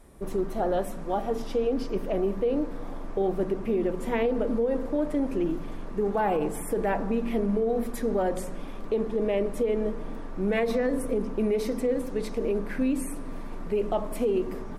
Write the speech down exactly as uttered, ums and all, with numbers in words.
To tell us what has changed, if anything, over the period of time, but more importantly, the whys, so that we can move towards implementing measures and initiatives which can increase the uptake